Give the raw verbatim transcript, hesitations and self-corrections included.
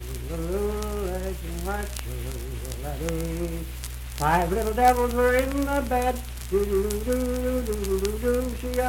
Five little devils were in the bed. She